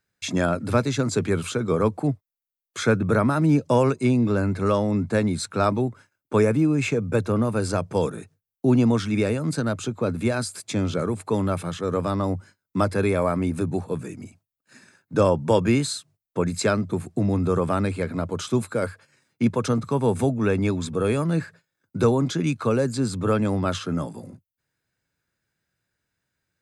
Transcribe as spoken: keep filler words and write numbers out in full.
września dwa tysiące pierwszego roku przed bramami All England Lawn Tennis Clubu pojawiły się betonowe zapory, uniemożliwiające na przykład wjazd ciężarówką nafaszerowaną materiałami wybuchowymi. Do Bobby's, policjantów umundurowanych jak na pocztówkach i początkowo w ogóle nieuzbrojonych, dołączyli koledzy z bronią maszynową.